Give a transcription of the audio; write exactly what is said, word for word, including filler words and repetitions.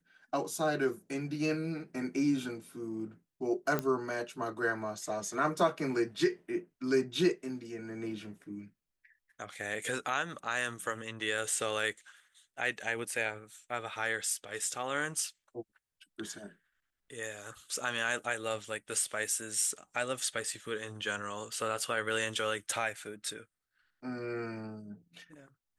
outside of Indian and Asian food will ever match my grandma's sauce. And I'm talking legit, legit Indian and Asian food. Okay, because I'm I am from India, so like I I would say I have I have a higher spice tolerance. Oh, one hundred percent. Yeah. So, I mean I I love like the spices. I love spicy food in general, so that's why I really enjoy like Thai food too. Mm. Yeah.